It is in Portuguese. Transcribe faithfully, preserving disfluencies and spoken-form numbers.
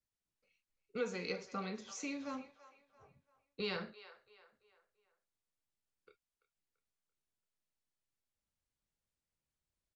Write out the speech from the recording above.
Mas é, é totalmente possível. Yeah.